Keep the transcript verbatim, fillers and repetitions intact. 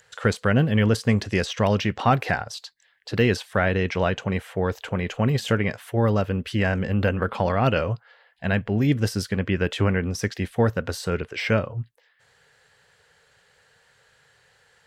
It's Chris Brennan, and you're listening to the Astrology Podcast. Today is Friday, July twenty-fourth, twenty twenty, starting at four eleven p.m. in Denver, Colorado, and I believe this is going to be the two hundred sixty-fourth episode of the show.